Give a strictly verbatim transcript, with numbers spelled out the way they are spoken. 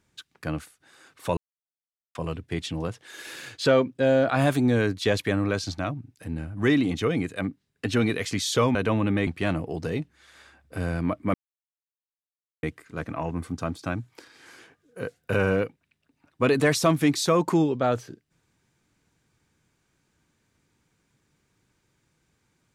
kind of follow follow the pitch and all that. So uh, I'm having uh, jazz piano lessons now and uh, really enjoying it. I'm enjoying it actually so much. I don't want to make piano all day. Uh, my, my make like an album from time to time. Uh, uh, but there's something so cool about